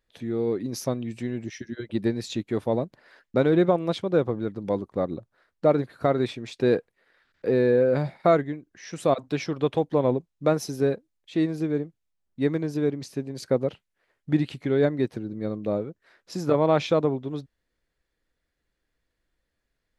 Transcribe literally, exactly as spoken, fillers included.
tutuyor, insan yüzüğünü düşürüyor, gideniz çekiyor falan. Ben öyle bir anlaşma da yapabilirdim balıklarla. Derdim ki kardeşim işte eee, her gün şu saatte şurada toplanalım. Ben size şeyinizi vereyim. Yeminizi vereyim istediğiniz kadar. Bir iki kilo yem getirdim yanımda abi. Siz de bana aşağıda bulduğunuz